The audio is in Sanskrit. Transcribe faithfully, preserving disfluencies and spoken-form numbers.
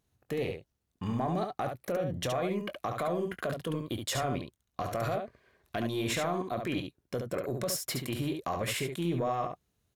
ते मम अत्र जायिण्ट् अकौण्ट् कर्तुम् इच्छामि, अतः अन्येषाम् अपि तत्र उपस्थितिः आवश्यकी वा?